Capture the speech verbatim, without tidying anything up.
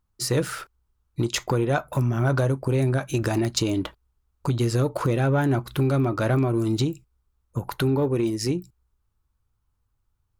UNICEF nikikorera omu mahanga garikurenga igana kyenda kugyezaho kuhwera abaana kutunga amagara marungi, okutunga oburinzi